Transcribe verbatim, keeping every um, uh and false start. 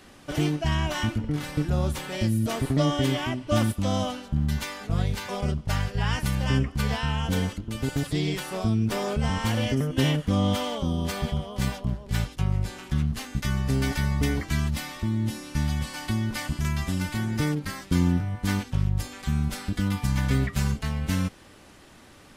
Brindaban los besos doy a tostón, no importan las cantidades, si son dólares mejor.